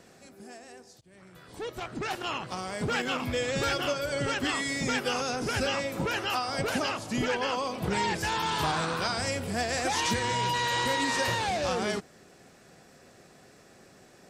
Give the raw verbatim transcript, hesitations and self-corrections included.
Pray now. I pray will now. never pray be pray the pray same. Pray now. I trust your grace. My life has changed. Can you say I